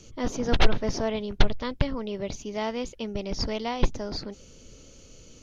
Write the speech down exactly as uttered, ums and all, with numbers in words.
Ha sido profesor en importantes universidades en Venezuela, Estados Unidos.